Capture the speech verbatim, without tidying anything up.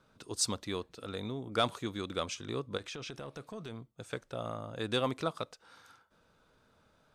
עוצמתיות עלינו, גם חיוביות, גם שליליות, בהקשר שתיארת קודם, אפקט היעדר המקלחת.